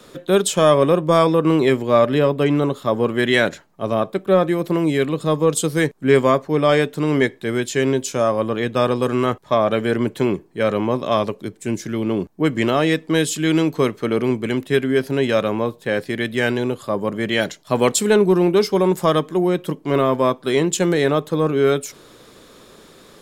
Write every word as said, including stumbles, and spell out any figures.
Çağalar bağlarının evgarlı ýagdaýyndan habar berýär. Azatlyk radiosynyň ýerli habarçysy Lewap welaýatynyň mektebi çenli çağalar edaralaryna para bermitiň, yaramaz azyk üpçünçiliginiň we bina ýetmezçiliginiň körpeleriň bilim terbiýesine yaramaz täsir edýändigini habar berýär. Habarçy bilen guruldaş bolan Faraply we Türkmen awatly ençeme enatalar öýç